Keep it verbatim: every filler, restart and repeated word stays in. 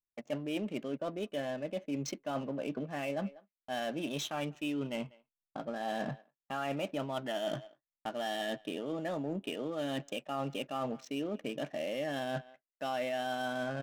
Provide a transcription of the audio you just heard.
Châm biếm thì tôi có biết, ờ, mấy cái phim sitcom của Mỹ cũng hay lắm, ờ, ví dụ như Seinfeld nè, hoặc là How I Met Your Mother, hoặc là, kiểu, nếu mà muốn, kiểu, ơ, trẻ con, trẻ con một xíu thì có thể, ơ, coi, ơ